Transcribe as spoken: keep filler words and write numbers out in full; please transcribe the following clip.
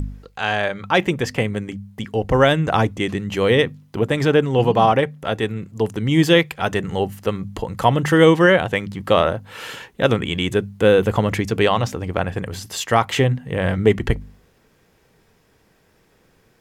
Um, I think this came in the, the upper end. I did enjoy it. There were things I didn't love about it. I didn't love the music. I didn't love them putting commentary over it. I think you've got to... Yeah, I don't think you needed the, the commentary, to be honest. I think if anything, it was a distraction. Yeah, maybe pick...